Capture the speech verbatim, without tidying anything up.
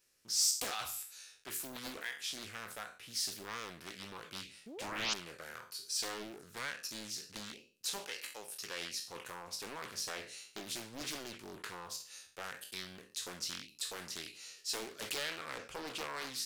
stuff before you actually have that piece of land that you might be dreaming about. So that is the topic of today's podcast, and like I say, it was originally broadcast back in twenty twenty. So again, I apologise